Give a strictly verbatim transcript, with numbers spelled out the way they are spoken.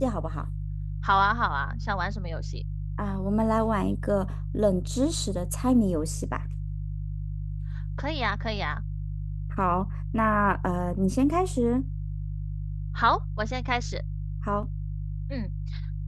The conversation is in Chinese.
戏好不好？好啊，好啊，想玩什么游戏？啊，我们来玩一个冷知识的猜谜游戏吧。可以啊，可以啊。好，那呃，你先开始。好，我先开始。好，嗯，